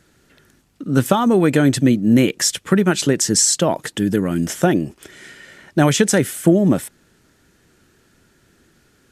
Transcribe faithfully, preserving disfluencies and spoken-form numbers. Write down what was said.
The farmer we're going to meet next pretty much lets his stock do their own thing. Now, I should say former